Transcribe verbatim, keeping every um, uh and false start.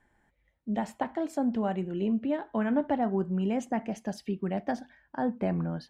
Destaca el santuari d'Olímpia, on han aparegut milers d'aquestes figuretes al Temnos.